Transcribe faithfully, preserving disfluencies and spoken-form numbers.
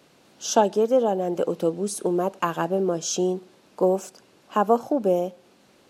شاگرد راننده اتوبوس اومد عقب ماشین، گفت هوا خوبه؟